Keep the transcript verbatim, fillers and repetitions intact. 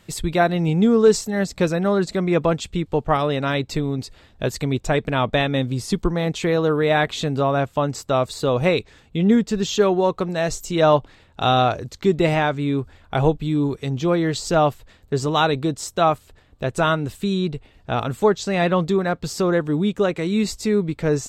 If we got any new listeners, because I know there's going to be a bunch of people probably in iTunes that's going to be typing out Batman v Superman trailer reactions, all that fun stuff. So, hey, you're new to the show. Welcome to S T L. Uh, it's good to have you. I hope you enjoy yourself. There's a lot of good stuff that's on the feed. Uh, unfortunately, I don't do an episode every week like I used to because